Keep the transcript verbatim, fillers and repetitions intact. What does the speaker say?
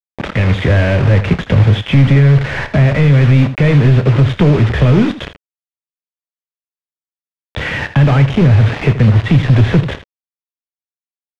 Games, uh, their Kickstarter studio. Uh, anyway, the game is The Store is Closed. And IKEA has hit them with a cease and desist